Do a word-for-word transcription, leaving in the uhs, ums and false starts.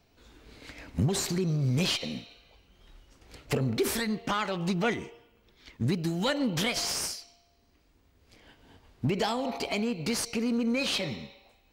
Muslim nation from different part of the world with one dress, without any discrimination,